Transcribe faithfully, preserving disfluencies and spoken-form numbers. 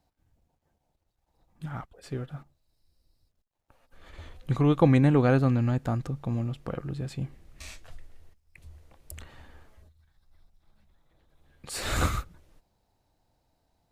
Ah, pues sí, ¿verdad? Yo creo que conviene en lugares donde no hay tanto, como en los pueblos y así.